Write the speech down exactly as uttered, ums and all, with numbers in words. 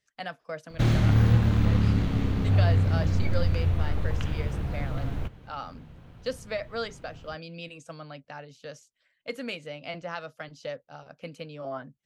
And of course, I'm gonna shout out because uh, she really made my first two years in Maryland um, just ve- really special. I mean, meeting someone like that is just, it's amazing. And to have a friendship uh, continue on